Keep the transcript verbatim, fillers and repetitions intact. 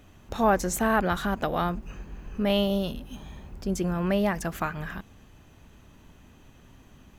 พอจะทราบแล้วค่ะแต่ว่าไม่จริงๆแล้วไม่อยากจะฟังอะค่ะ